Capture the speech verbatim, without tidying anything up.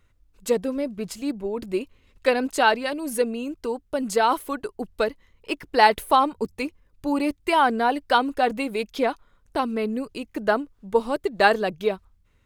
ਜਦੋਂ ਮੈਂ ਬਿਜਲੀ ਬੋਰਡ ਦੇ ਕਰਮਚਾਰੀਆਂ ਨੂੰ ਜ਼ਮੀਨ ਤੋਂ ਪੰਜਾਹ ਫੁੱਟ ਉੱਪਰ ਇੱਕ ਪਲੇਟਫਾਰਮ ਉੱਤੇ ਪੂਰੇ ਧਿਆਨ ਨਾਲ ਕੰਮ ਕਰਦੇ ਵੇਖਿਆ ਤਾਂ ਮੈਨੂੰ ਇੱਕਦਮ ਬਹੁਤ ਡਰ ਲੱਗਿਆ।